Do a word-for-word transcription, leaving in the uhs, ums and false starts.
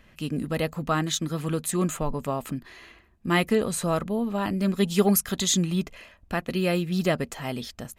gegenüber der kubanischen Revolution vorgeworfen. Michael Osorbo war an dem regierungskritischen Lied »Patria y Vida« beteiligt, das